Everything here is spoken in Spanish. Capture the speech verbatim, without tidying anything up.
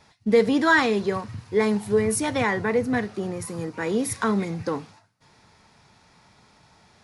Debido a ello, la influencia de Álvarez Martínez en el país aumentó.